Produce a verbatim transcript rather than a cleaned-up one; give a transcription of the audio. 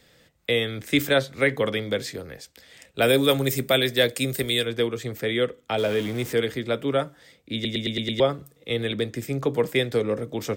en cifras récord de inversiones. La deuda municipal es ya quince millones de euros inferior a la del inicio de legislatura y lleva en el veinticinco por ciento de los recursos